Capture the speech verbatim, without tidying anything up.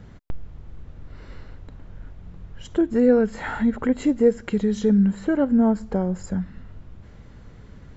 что делать и включи детский режим но все равно остался